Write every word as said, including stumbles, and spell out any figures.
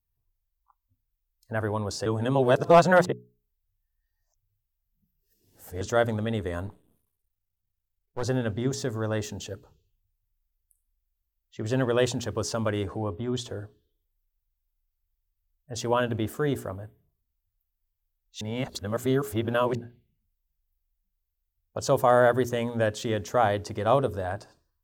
And everyone was saying to him, "Where's the person?" He was driving the minivan, was in an abusive relationship. She was in a relationship with somebody who abused her, and she wanted to be free from it. But so far, everything that she had tried to get out of that